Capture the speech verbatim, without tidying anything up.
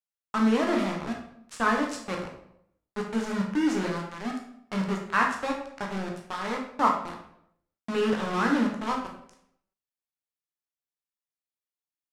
On the other hand, Silas Spade, with his enthusiasm and his aspect of an inspired prophet, made alarming progress.